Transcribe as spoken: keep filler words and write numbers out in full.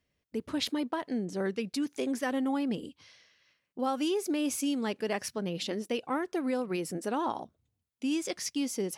They push my buttons or they do things that annoy me. While these may seem like good explanations, they aren't the real reasons at all. These excuses